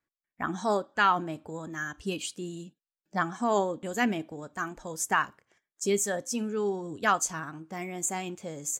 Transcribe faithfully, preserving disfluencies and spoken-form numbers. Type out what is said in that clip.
然后到美国拿 P H D， 然后留在美国当 postdoc， 接着进入药厂担任 scientist，